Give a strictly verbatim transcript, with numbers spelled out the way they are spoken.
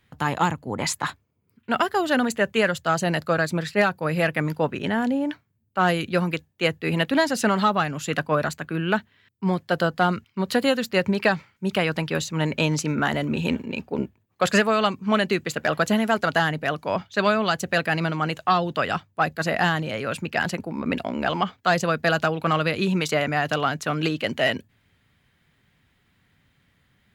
tai arkuudesta? No aika usein omistajat tiedostaa sen, että koira esimerkiksi reagoi herkemmin koviin ääniin tai johonkin tiettyihin. Et yleensä sen on havainnut siitä koirasta kyllä, mutta, tota, mutta se tietysti, että mikä, mikä jotenkin olisi semmoinen ensimmäinen, mihin niin kuin, koska se voi olla monen tyyppistä pelkoa, että sehän ei välttämättä äänipelkoa. Se voi olla, että se pelkää nimenomaan niitä autoja, vaikka se ääni ei olisi mikään sen kummemmin ongelma. Tai se voi pelätä ulkona olevia ihmisiä ja me ajatellaan, että se on liikenteen